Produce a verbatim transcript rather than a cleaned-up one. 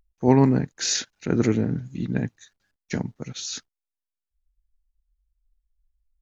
Polo necks rather than V-neck jumpers.